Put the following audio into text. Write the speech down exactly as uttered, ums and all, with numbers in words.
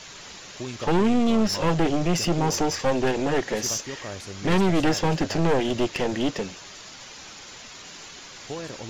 For millions of the invasive mussels from the Americas, many readers wanted to know if they can be eaten.